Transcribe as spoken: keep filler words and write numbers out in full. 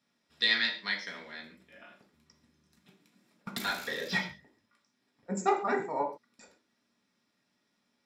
Damn it, Mike's gonna win. Yeah. That bitch. It's not my fault.